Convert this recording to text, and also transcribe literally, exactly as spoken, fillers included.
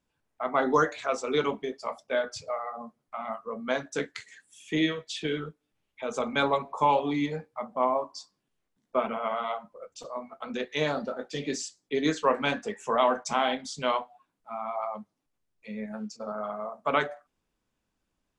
Uh, my work has a little bit of that uh, uh, romantic feel too, has a melancholy about, but, uh, but on, on the end, I think it's, it is romantic for our times, you know, uh, and, uh, but I,